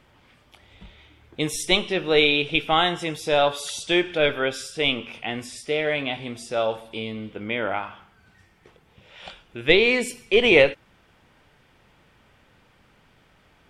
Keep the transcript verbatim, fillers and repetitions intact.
Instinctively, he finds himself stooped over a sink and staring at himself in the mirror. These idiots